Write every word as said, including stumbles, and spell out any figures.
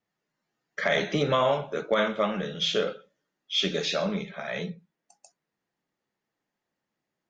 凯蒂猫的官方人设是个小女孩。